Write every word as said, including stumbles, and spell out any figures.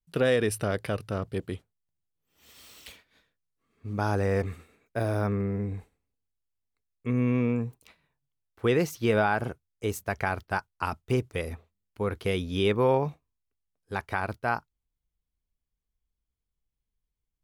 traer esta carta a Pepe. Vale. Um, mm, puedes llevar esta carta a Pepe, porque llevo la carta